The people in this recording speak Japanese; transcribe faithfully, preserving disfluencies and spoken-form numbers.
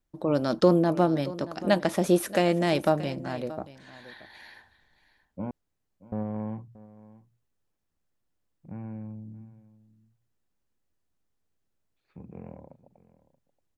頃のどんな場面とか、なんか差し支えない場面があれば。うん、うん、うん、そうだな。